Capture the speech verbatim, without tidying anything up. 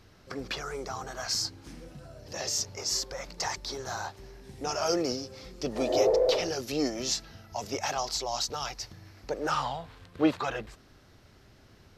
even peering down at us. This is spectacular. Not only did we get killer views of the adults last night, but now we've got a